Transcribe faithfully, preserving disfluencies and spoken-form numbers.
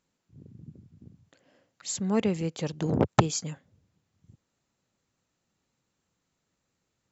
с моря ветер дул песня